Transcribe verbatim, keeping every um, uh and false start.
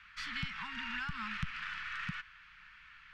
en double homme.